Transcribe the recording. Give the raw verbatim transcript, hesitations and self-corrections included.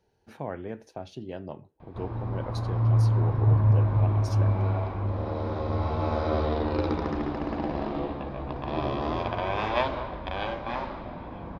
En farled tvärs igenom och då kommer Östergötlands hov åter valla slätt.